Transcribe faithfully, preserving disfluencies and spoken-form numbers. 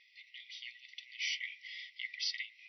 I knew he lived in the shoe you were sitting in.